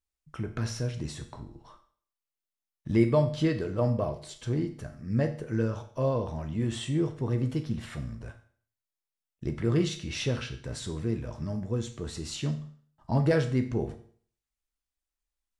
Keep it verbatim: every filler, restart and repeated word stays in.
Le passage des secours. Les banquiers de Lombard Street mettent leur or en lieu sûr pour éviter qu'il fonde. Les plus riches qui cherchent à sauver leurs nombreuses possessions engagent des pauvres